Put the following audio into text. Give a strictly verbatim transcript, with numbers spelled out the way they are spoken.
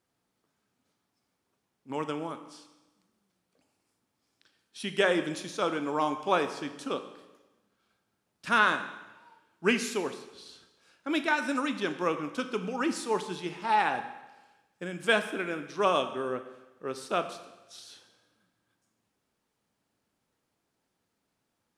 More than once. She gave and she sowed in the wrong place. She took time, resources. How many guys in the regen program took the resources you had and invested it in a drug or a, or a substance?